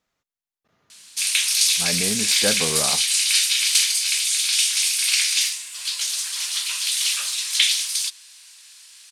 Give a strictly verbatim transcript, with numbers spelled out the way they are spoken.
My name is Deborah.